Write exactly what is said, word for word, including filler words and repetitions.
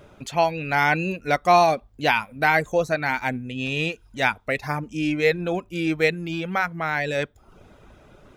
ช่องนั้นแล้วก็อยากได้โฆษณาอันนี้อยากไปทำอีเวนต์นู้นอีเวนต์นี้มากมายเลย